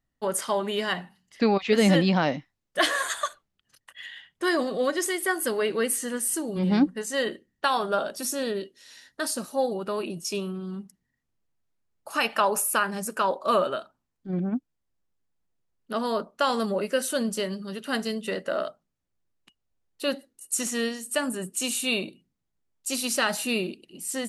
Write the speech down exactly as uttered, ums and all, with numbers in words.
我超厉害。对，我觉得你很厉可是，害。对，我们我们就是这样子维维持了四五年。嗯哼，可是到了就是那时候我都已经快高三还是高二了。嗯哼，然后到了某一个瞬间，我就突然间觉得，就其实这样子继续继续下去是